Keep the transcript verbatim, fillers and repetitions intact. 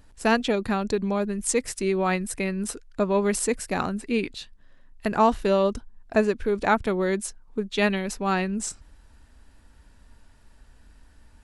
Sancho counted more than sixty wineskins of over six gallons each, and all filled, as it proved afterwards, with generous wines.